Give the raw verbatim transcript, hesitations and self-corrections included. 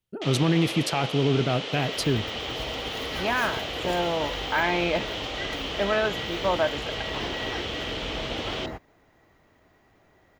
I was wondering if you talk a little bit about that too. Yeah, so I am one of those people that is